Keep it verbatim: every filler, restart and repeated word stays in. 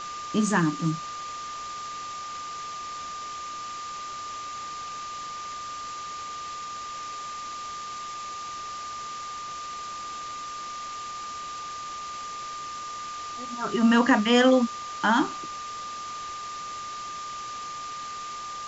Exato. E o meu cabelo. Hã?